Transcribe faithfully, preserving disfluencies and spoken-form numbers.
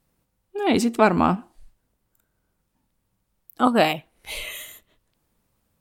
No ei sit varmaan. Okei. Okay.